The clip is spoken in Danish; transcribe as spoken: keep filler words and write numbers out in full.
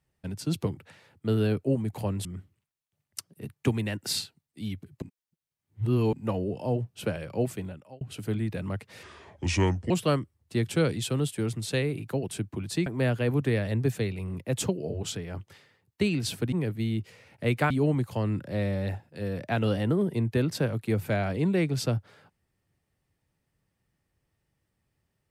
tidspunkt med omikrons dominans i Norge og Sverige og Finland og selvfølgelig i Danmark. Søren Brostrøm, direktør i Sundhedsstyrelsen, sagde i går til Politik med at revurdere anbefalingen af to årsager. Dels fordi, at vi er i gang i omikron er, er noget andet end delta og giver færre indlæggelser,